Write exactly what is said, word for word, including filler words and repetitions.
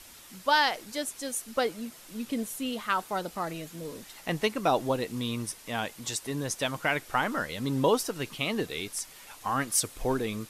But just, just, but you you can see how far the party has moved. And think about what it means uh, just in this Democratic primary. I mean, most of the candidates aren't supporting